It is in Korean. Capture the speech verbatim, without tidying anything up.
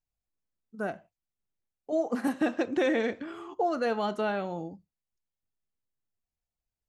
네. 오, 네. 오, 네, 맞아요.